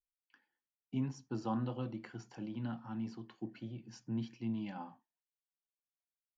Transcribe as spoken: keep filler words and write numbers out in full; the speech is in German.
Insbesondere die kristalline Anisotropie ist nicht linear.